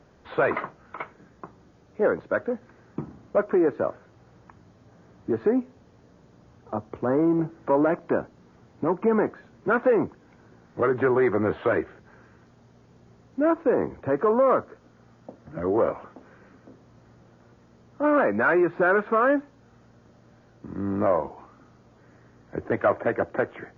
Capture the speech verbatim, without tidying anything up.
Safe. Here, Inspector. Look for yourself. You see? A plain Selecta. No gimmicks. Nothing. What did you leave in the safe? Nothing. Take a look. I will. All right, now you're satisfied? No. I think I'll take a picture.